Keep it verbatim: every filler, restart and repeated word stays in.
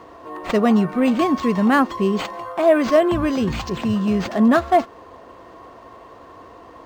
So when you breathe in through the mouthpiece, air is only released if you use enough effort